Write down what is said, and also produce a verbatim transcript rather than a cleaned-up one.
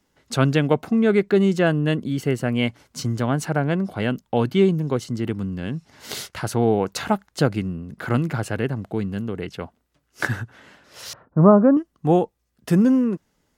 전쟁과 폭력이 끊이지 않는 이 세상에 진정한 사랑은 과연 어디에 있는 것인지를 묻는 다소 철학적인 그런 가사를 담고 있는 노래죠. 음악은 뭐 듣는